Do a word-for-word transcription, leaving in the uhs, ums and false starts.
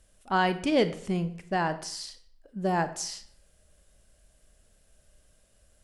I did think that that